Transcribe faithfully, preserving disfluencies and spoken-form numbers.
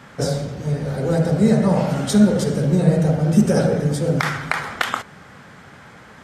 Eh, algunas de estas medidas no, anunciando que se terminan estas malditas retenciones.